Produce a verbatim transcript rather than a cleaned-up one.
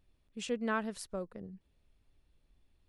You should not have spoken.